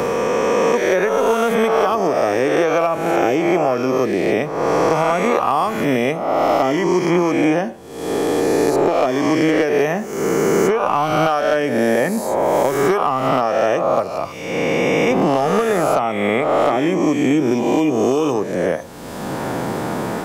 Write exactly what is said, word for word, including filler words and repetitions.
केरेटोकोनस में क्या होता है कि अगर आप आई के मॉडल को देखें तो हमारी आँख में काली पुतली होती है, इसको काली पुतली कहते हैं, फिर आँख में आता है एक लेंस और फिर आँख में आता है एक पर्दा। एक नॉर्मल इंसान में काली पुतली बिल्कुल गोल होती है,